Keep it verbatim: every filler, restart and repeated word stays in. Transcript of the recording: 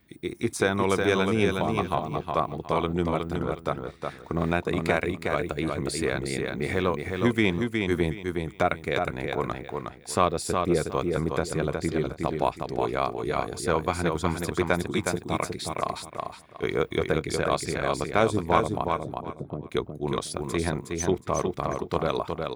Itse en ole Itse vielä ole niin vanhaa, mutta, mutta olen ymmärtänyt, että kun on näitä ikärikkaita ihmisiä, niin, niin heillä on hyvin, hyvin, hyvin, hyvin tärkeää niin kun, saada se tieto, että mitä siellä tilillä tapahtuu. Ja, ja, ja se on vähän niin kuin semmoista, että se pitää niin itse tarkistaa jotenkin se asia, ja olla täysin varma, että kaikki on kunnossa. Siihen suhtaudutaan todella